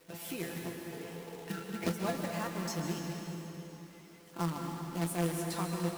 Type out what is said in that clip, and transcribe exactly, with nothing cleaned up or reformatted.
a fear. Because what if it happened to me? Um, as I was talking with